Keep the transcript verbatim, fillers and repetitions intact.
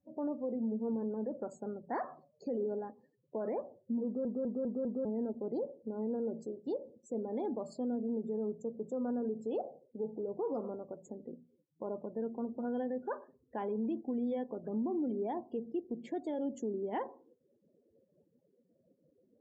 କଣ ପରି ମୁହଁ ମାନରେ ପ୍ରସନ୍ନତା ଖେଳିଗଲା। ପରେ ମୃଗ ନୟନ କରି ନୟନ ଲୁଚେଇକି ସେମାନେ ବସନରେ ନିଜର ଉଚ୍ଚ କୁଚମାନ ଲୁଚେଇ ଗୋକୁଳକୁ ଗମନ କରିଛନ୍ତି। ପରପଦରେ କଣ କୁହାଗଲା ଦେଖ, କାଳିନ୍ଦୀ କୁଳିଆ କଦମ୍ବ ମୂଳିଆ କେକି ପୁଛ ଚାରୁ ଚୁଳିଆ